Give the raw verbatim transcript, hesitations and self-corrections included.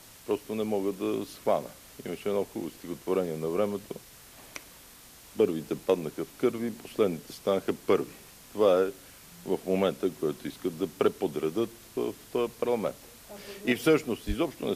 просто не мога да схвана. Имаше едно хубаво стихотворение на времето. Първите паднаха в кърви, последните станаха първи. Това е в момента, който искат да преподредат в този парламент. И всъщност изобщо не